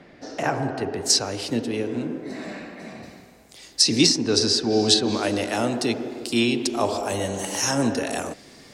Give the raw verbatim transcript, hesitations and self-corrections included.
Ernte bezeichnet werden. Sie wissen, dass es, wo es um eine Ernte geht, auch einen Herrn der Ernte